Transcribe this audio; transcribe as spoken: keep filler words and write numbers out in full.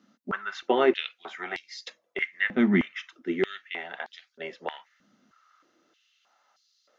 When the Spider was released, it never reached the European and Japanese market.